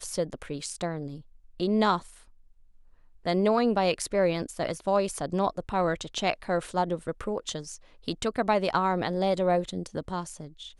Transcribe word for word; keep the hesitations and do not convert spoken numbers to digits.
said the priest sternly. "Enough." Then, knowing by experience that his voice had not the power to check her flood of reproaches, he took her by the arm and led her out into the passage.